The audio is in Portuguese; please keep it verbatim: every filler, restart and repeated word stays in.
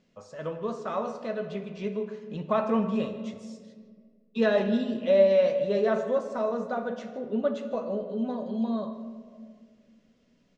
Eram duas salas que eram divididas em quatro ambientes. E aí, é, e aí as duas salas dava tipo uma, tipo, uma, uma,